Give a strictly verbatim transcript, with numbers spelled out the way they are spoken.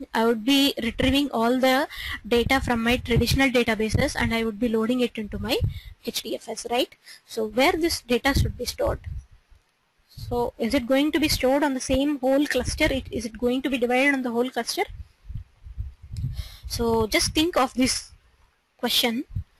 I would be retrieving all the data from my traditional databases and I would be loading it into my H D F S, right? So where this data should be stored? So is it going to be stored on the same whole cluster? It, is it going to be divided on the whole cluster? So just think of this question.